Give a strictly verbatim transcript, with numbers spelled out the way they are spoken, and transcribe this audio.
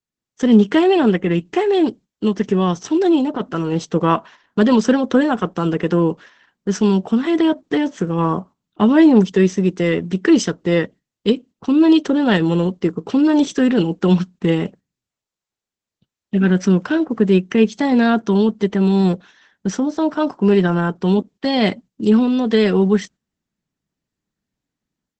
それにかいめなんだけど、いっかいめの時はそんなにいなかったのね、人が。まあでもそれも取れなかったんだけど、で、その、この間やったやつがあまりにも人いすぎてびっくりしちゃって、え、こんなに取れないものっていうか、こんなに人いるのって思って、だからその韓国で一回行きたいなと思ってても、そもそも韓国無理だなと思って、日本ので応募し